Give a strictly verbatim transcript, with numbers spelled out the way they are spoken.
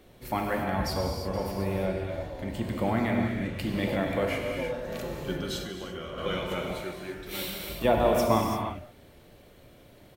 fun right now, so we're hopefully uh, going to keep it going and keep making our push. Did this feel like a playoff atmosphere for you tonight? Yeah, that was fun.